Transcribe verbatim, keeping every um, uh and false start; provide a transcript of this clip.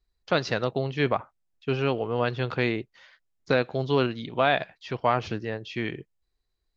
赚钱的工具吧，就是我们完全可以在工作以外去花时间去